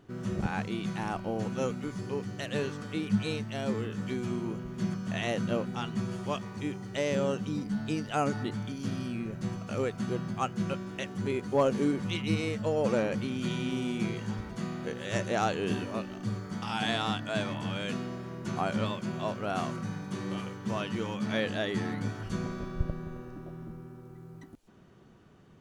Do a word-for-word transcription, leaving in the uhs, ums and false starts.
I E I O O O S E N O U and O on what U L E in R E O it good on me what U E O E I I I I don't know now but you're